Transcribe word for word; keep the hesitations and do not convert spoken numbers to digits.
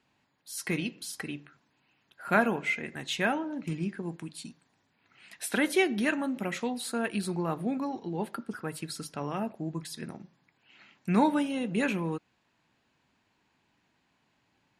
Скрип, скрип. Хорошее начало великого пути. Стратег Герман прошелся из угла в угол, ловко подхватив со стола кубок с вином. Новое бежевого